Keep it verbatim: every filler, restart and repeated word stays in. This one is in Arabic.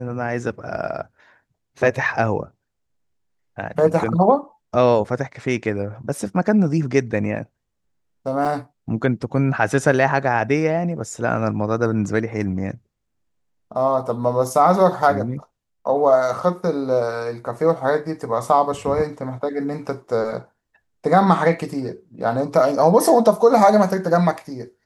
ان انا عايز ابقى فاتح قهوة، يعني فاتح ممكن. قهوة. اه فاتح كافيه كده بس في مكان نظيف جدا يعني. تمام. ممكن تكون حاسسها اللي هي حاجة عادية يعني، بس لا انا الموضوع ده بالنسبة لي حلم يعني. اه طب ما بس عايز اقولك حاجة. فاهمني. هو خط ال- الكافيه والحاجات دي بتبقى صعبة شوية، انت محتاج ان انت ت- تجمع حاجات كتير. يعني انت هو بص، هو انت في كل حاجة محتاج تجمع كتير.